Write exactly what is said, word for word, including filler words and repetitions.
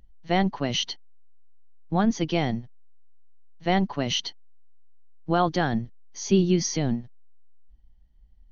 vanquished. Once again. Vanquished. Well done, see you soon.